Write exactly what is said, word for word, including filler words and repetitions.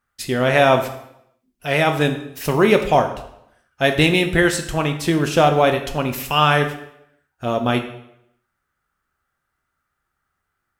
here. I have I have them three apart. I have Dameon Pierce at twenty-two, Rachaad White at twenty-five. Uh, my